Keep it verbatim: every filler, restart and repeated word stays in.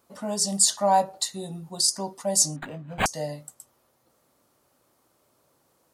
emperors inscribed tomb was still present in his day.